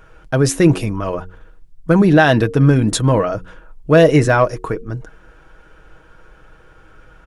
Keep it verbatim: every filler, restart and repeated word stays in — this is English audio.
I was thinking, Moa, when we land at the moon tomorrow, where is our equipment?